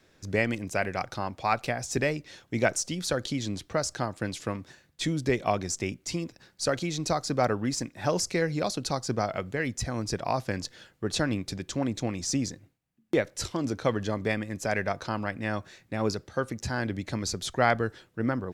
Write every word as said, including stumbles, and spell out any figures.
It's Bama Insider dot com podcast. Today, we got Steve Sarkisian's press conference from Tuesday, August eighteenth. Sarkisian talks about a recent health scare. He also talks about a very talented offense returning to the twenty twenty season. We have tons of coverage on Bama Insider dot com right now. Now is a perfect time to become a subscriber. Remember,